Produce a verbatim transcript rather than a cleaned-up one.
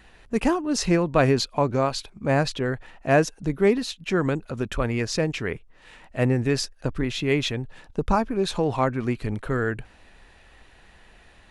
The Count was hailed by his august master as the greatest German of the twentieth century, and in this appreciation the populace wholeheartedly concurred.